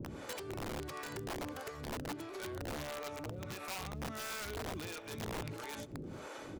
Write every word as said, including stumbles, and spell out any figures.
There was a little farmer who lived in the country.